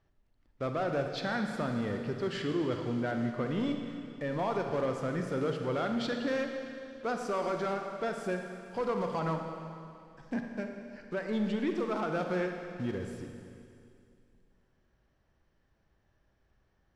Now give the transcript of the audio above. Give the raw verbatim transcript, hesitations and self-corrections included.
و بعد از چند ثانیه که تو شروع به خوندن میکنی عماد خراسانی صداش بلند میشه که بس آقا جان بسه خودم بخوانم و اینجوری تو به هدف میرسی.